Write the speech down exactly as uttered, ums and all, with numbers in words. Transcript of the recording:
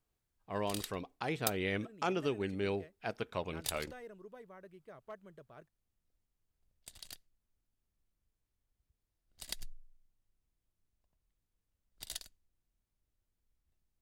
are on from eight a m under the windmill at the Common Cove.